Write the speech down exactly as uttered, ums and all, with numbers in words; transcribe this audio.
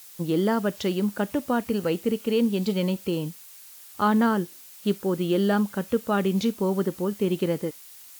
எல்லாவற்றையும் கட்டுப்பாட்டில் வைத்திருக்கிறேன் என்று நினைத்தேன். ஆனால் இப்போது எல்லாம் கட்டுப்பாடின்றி போவது போல் தெரிகிறது.